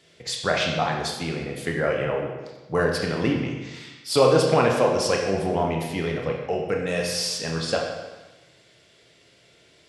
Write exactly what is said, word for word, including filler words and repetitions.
expression behind this feeling and figure out, you know, where it's going to lead me. So at this point, I felt this like overwhelming feeling of like openness and receptivity.